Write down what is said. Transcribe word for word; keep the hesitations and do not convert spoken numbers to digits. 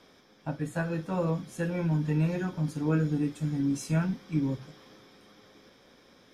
A pesar de todo, Serbia y Montenegro conservó los derechos de emisión y voto.